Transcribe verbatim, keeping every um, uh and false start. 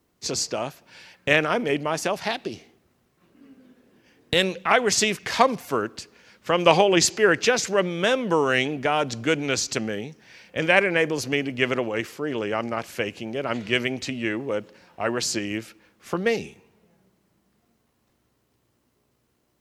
of stuff, and I made myself happy. And I received comfort from the Holy Spirit just remembering God's goodness to me, and that enables me to give it away freely. I'm not faking it. I'm giving to you what I receive from me.